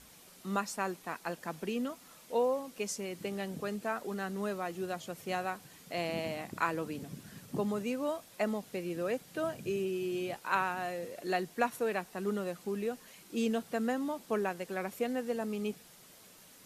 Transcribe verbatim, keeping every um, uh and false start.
más alta al caprino o que se tenga en cuenta una nueva ayuda asociada eh, al ovino. Como digo, hemos pedido esto y a, la, el plazo era hasta el uno de julio y nos tememos por las declaraciones de la ministra